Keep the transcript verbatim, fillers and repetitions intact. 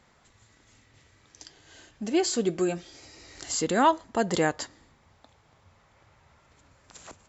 две судьбы сериал подряд